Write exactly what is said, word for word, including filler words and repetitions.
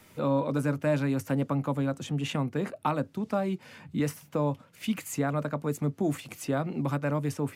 o, o dezerterze i o scenie punkowej lat osiemdziesiątych, ale tutaj jest to fikcja, no taka powiedzmy półfikcja. Bohaterowie są